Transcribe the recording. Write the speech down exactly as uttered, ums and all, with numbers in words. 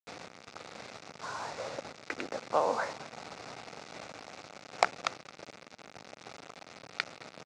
Beautiful.